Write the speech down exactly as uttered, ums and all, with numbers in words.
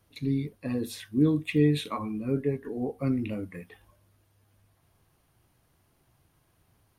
as wheelchairs are loaded or unloaded.